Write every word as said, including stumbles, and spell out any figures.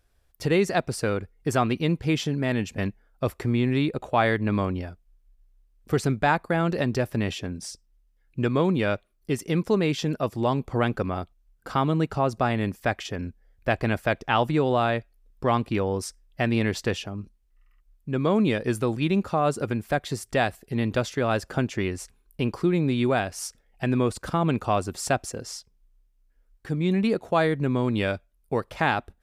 Today's episode is on the inpatient management of community-acquired pneumonia. For some background and definitions, pneumonia is inflammation of lung parenchyma, commonly caused by an infection that can affect alveoli, bronchioles, and the interstitium. Pneumonia is the leading cause of infectious death in industrialized countries, including the U S, and the most common cause of sepsis. Community-acquired pneumonia, or C A P,